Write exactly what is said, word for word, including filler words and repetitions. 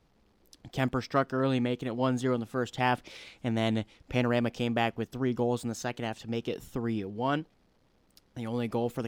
Kemper struck early, making it one zero in the first half, and then Panorama came back with three goals in the second half to make it three one. The only goal for the